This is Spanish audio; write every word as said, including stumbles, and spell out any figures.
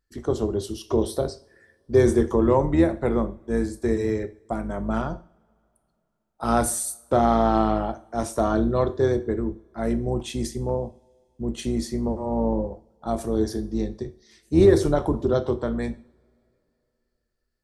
sobre sus costas, desde Colombia, perdón, desde Panamá hasta, hasta al norte de Perú. Hay muchísimo, muchísimo afrodescendiente y es una cultura totalmente